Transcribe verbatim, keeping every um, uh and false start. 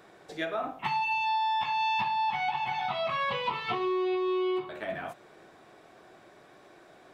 Together. Okay, now.